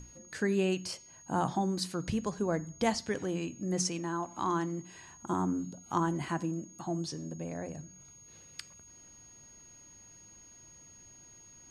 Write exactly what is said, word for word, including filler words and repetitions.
create uh, homes for people who are desperately missing out on um, on having homes in the Bay Area.